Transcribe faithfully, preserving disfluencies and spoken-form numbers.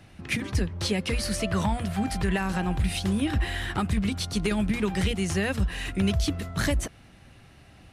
Culte qui accueille sous ses grandes voûtes de l'art à n'en plus finir, un public qui déambule au gré des œuvres, une équipe prête